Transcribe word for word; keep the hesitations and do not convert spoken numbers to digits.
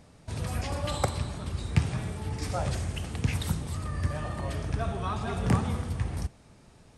不要补防，不要补防。